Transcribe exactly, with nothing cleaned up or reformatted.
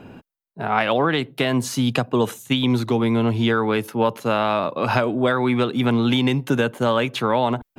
I already can see a couple of themes going on here with what, uh, how, where we will even lean into that uh, later on.